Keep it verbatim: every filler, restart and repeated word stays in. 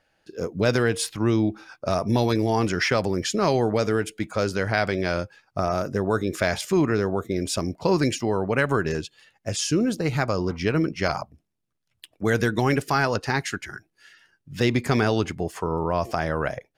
uh, whether it's through uh, mowing lawns or shoveling snow, or whether it's because they're having a, uh, they're working fast food, or they're working in some clothing store, or whatever it is, as soon as they have a legitimate job where they're going to file a tax return, they become eligible for a Roth I R A.